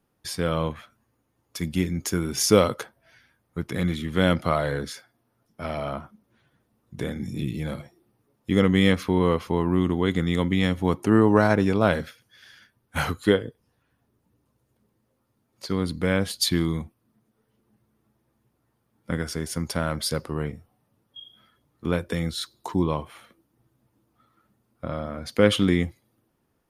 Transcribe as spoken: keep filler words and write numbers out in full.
yourself to get into the suck with the energy vampires, uh, then, you know, you're going to be in for, for a rude awakening. You're going to be in for a thrill ride of your life. Okay. So it's best to, like I say, sometimes separate, let things cool off, uh, especially